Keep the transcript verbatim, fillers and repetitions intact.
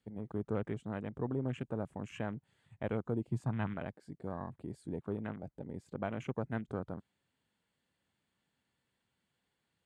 nélküli töltés ne legyen probléma, és a telefon sem erőlködik, hiszen nem melegszik a készülék, vagy én nem vettem észre, bár sokat nem töltöm.